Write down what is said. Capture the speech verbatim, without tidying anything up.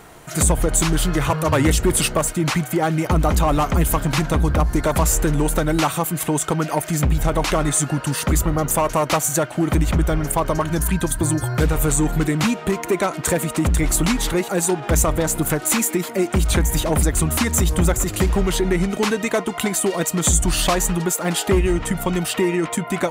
Die Software zu mischen gehabt, aber jetzt spielst du Spaß, den Beat wie ein Neandertaler. Einfach im Hintergrund ab, Digga, was denn los? Deine lachhaften Flows kommen auf diesen Beat halt auch gar nicht so gut. Du sprichst mit meinem Vater, das ist ja cool. Red ich mit deinem Vater, mach ich einen Friedhofsbesuch. Netter Versuch mit dem Beatpick, Digga, treff ich dich, trägst du Lidstrich. Also besser wärst du verziehst dich, ey, ich schätz dich auf sechsundvierzig. Du sagst, ich kling komisch in der Hinrunde, Digga, du klingst so, als müsstest du scheißen. Du bist ein Stereotyp von dem Stereotyp, Digga.